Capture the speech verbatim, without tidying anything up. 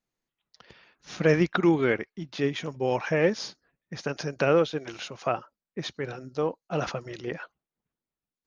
Freddy Krueger y Jason Voorhees están sentados en el sofá, esperando a la familia.